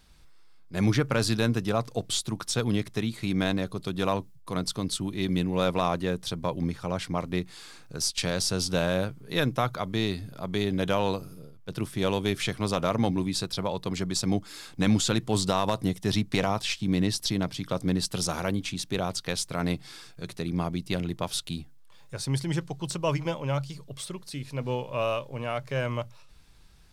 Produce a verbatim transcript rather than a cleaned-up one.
Nemůže prezident dělat obstrukce u některých jmen, jako to dělal konec konců i minulé vládě, třeba u Michala Šmardy z ČSSD, jen tak, aby, aby nedal Petru Fialovi všechno zadarmo. Mluví se třeba o tom, že by se mu nemuseli pozdávat někteří pirátští ministři, například ministr zahraničí z pirátské strany, který má být Jan Lipavský. Já si myslím, že pokud se bavíme o nějakých obstrukcích nebo uh, o nějakém